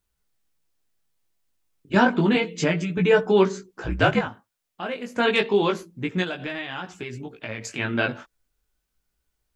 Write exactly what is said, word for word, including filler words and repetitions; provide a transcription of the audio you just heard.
यार तूने chat GPT का कोर्स खरीदा क्या? अरे इस तरह के कोर्स दिखने लग गए हैं आज फेसबुक एड्स के अंदर।